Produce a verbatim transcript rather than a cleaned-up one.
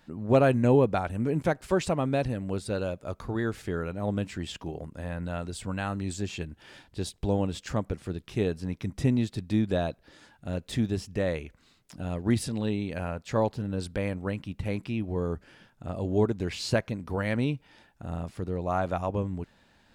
what I know about him. In fact, the first time I met him was at a, a career fair at an elementary school, and uh, this renowned musician just blowing his trumpet for the kids, and he continues to do that uh, to this day. Uh, recently, uh, Charlton and his band Ranky Tanky were uh, awarded their second Grammy uh, for their live album.